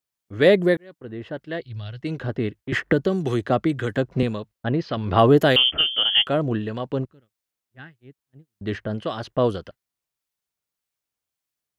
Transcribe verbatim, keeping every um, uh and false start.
वेगवेगळ्या प्रदेशांतल्या इमारतींखातीर इश्टतम भुंयकांपी घटक नेमप आनी संभाव्यतायेचें तत्काळ मूल्यमापन करप ह्या हेत आनी उद्दिश्टांचो आस्पाव जाता.